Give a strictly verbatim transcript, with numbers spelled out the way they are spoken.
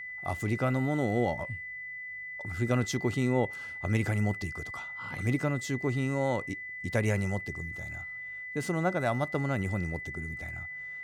アフリカのものを、うん、アフリカの中古品をアメリカに持っていくとか、はい、アメリカの中古品を イ, イタリアに持っていくみたいな、でその中で余ったものは日本に持ってくるみたいな、